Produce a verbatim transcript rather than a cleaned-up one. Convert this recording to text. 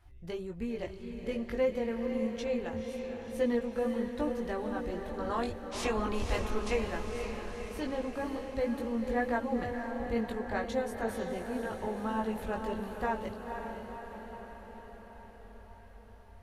de iubire, de încredere unii în ceilalți, să ne rugăm întotdeauna pentru noi și unii pentru ceilalți, să ne rugăm pentru întreaga lume, pentru ca aceasta să devină o mare fraternitate.